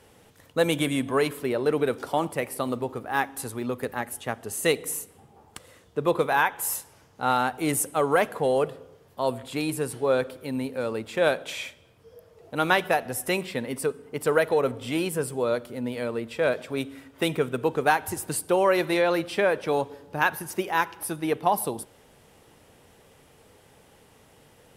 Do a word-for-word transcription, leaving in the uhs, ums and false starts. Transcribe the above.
Let me give you briefly a little bit of context on the book of Acts as we look at Acts chapter six. The book of Acts uh, is a record of Jesus' work in the early church. And I make that distinction. It's a, it's a record of Jesus' work in the early church. We think of the book of Acts, it's the story of the early church, or perhaps it's the Acts of the Apostles.